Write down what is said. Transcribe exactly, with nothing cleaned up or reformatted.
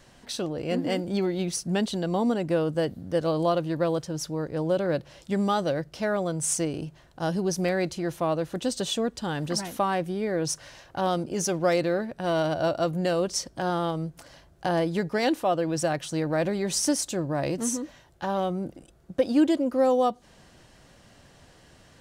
Actually, and, mm-hmm. and you were, you mentioned a moment ago that, that a lot of your relatives were illiterate. Your mother, Carolyn C., uh, who was married to your father for just a short time, just right. five years, um, is a writer uh, of note. Um, uh, your grandfather was actually a writer. Your sister writes. Mm-hmm. um, but you didn't grow up